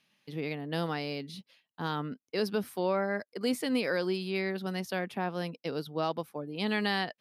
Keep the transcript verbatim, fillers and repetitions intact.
is what you're gonna know my age. Um, it was before at least in the early years when they started traveling, it was well before the internet,